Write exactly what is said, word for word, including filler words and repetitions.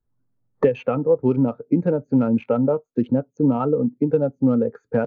Der Standort wurde nach internationalen Standards durch nationale und internationale Experten